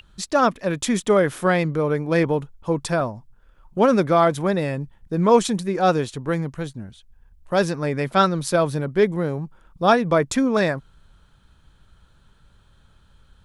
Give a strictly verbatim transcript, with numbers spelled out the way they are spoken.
He stopped at a two-story frame building labeled Hotel. One of the guards went in, then motioned to the others to bring the prisoners. Presently, they found themselves in a big room, lighted by two lamps.